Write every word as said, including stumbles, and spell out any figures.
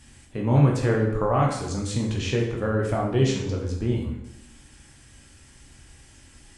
A momentary paroxysm seemed to shake the very foundations of his being.